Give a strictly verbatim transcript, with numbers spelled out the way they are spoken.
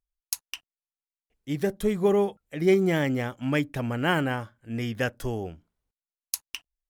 Ithatũ igũrũ rĩa inyanya maita manana nĩ ithatũ.